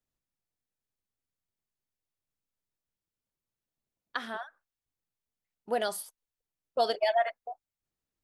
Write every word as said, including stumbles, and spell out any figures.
Ajá. Bueno, s- podría dar.